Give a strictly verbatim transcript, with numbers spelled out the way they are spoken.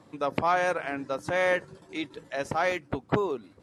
the fire and set it aside to cool.